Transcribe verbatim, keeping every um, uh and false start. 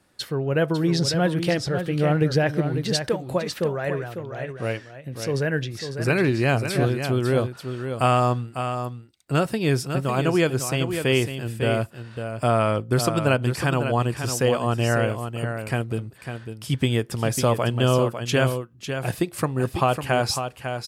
for whatever for reason. Whatever sometimes we can't put our finger on it exactly, but we just don't quite feel right around it, right? Right. And it's those energies. Those energies, yeah. It's really, it's really real. It's really real. Um, um, Another thing is, Another thing I know is, we have the same faith, the same and, faith uh, and uh, uh, there's something that I've been kind of wanted to say on air. I've kind of been kind of been keeping it to myself. I know, Jeff. I think from your podcast,